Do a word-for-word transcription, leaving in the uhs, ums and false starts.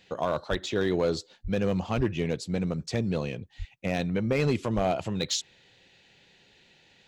our criteria was minimum one hundred units, minimum ten million, and mainly from a from an ex-